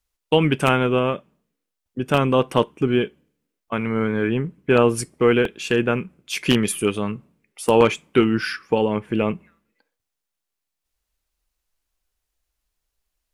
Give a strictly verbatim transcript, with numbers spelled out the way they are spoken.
Son bir tane daha bir tane daha tatlı bir anime önereyim. Birazcık böyle şeyden çıkayım istiyorsan. Savaş, dövüş falan filan.